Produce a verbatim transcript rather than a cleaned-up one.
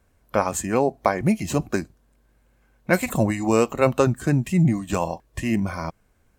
กล่าวซีโร่ไปไม่กี่ช่วงตึกแนวคิดของ WeWork เริ่มต้นขึ้นที่นิวยอร์กที่มหา